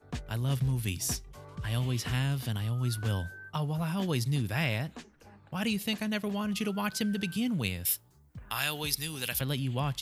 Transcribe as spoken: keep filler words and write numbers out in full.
I love movies. I always have and I always will. Oh, well, I always knew that. Why do you think I never wanted you to watch them to begin with? I always knew that if I let you watch